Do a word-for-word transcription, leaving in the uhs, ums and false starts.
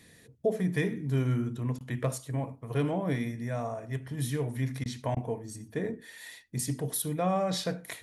Profiter de, de notre pays parce que moi, vraiment, il y a, il y a plusieurs villes que j'ai pas encore visitées. Et c'est pour cela, chaque